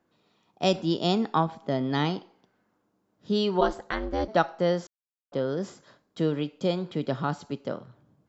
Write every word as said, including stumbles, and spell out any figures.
At the end of the night he was under doctor's orders to return to the hospital